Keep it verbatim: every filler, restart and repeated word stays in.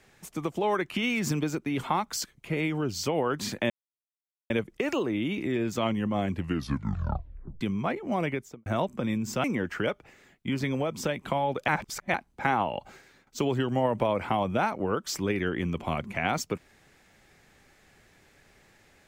To the Florida Keys and visit the Hawks Cay Resort. And if Italy is on your mind to visit, you might want to get some help and insight on your trip using a website called AppsCatPal. So we'll hear more about how that works later in the podcast. But